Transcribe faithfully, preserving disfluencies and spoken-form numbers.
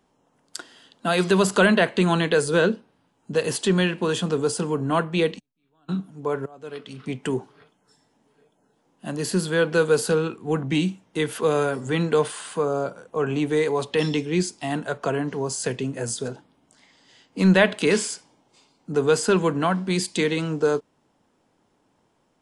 Now if there was current acting on it as well, the estimated position of the vessel would not be at E P one but rather at E P two. And this is where the vessel would be if uh, wind of uh, or leeway was ten degrees and a current was setting as well. In that case, the vessel would not be steering the